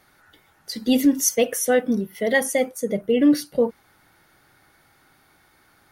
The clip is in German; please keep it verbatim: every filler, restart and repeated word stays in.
Zu diesem Zweck sollten die Fördersätze der Bildungsprogramme